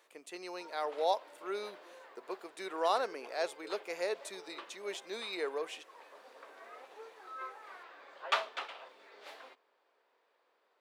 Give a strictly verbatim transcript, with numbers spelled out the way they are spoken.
Continuing our walk through the book of Deuteronomy as we look ahead to the Jewish New Year, Rosh Hashanah.